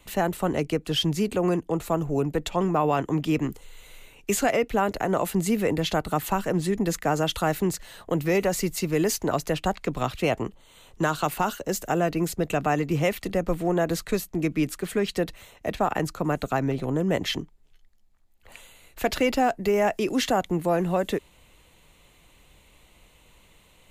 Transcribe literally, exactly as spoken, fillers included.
entfernt von ägyptischen Siedlungen und von hohen Betonmauern umgeben. Israel plant eine Offensive in der Stadt Rafah im Süden des Gazastreifens und will, dass die Zivilisten aus der Stadt gebracht werden. Nach Rafah ist allerdings mittlerweile die Hälfte der Bewohner des Küstengebiets geflüchtet, etwa eins Komma drei Millionen Menschen. Vertreter der E U-Staaten wollen heute